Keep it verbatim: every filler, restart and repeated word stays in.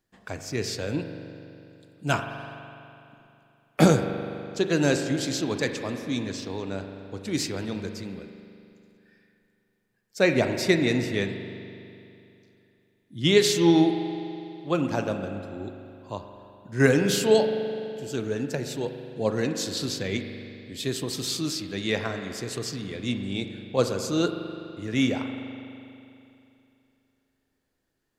感谢神。那这个呢，尤其是我在传福音的时候呢，我最喜欢用的经文，在两千年前，耶稣问他的门徒：“哈，人说，就是人在说，我人子是谁？有些说是施洗的约翰，有些说是耶利米，或者是以利亚。”